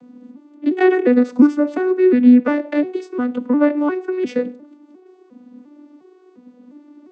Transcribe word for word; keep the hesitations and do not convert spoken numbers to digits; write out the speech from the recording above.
The delegated school shops will be reviewed by at least month to provide more information.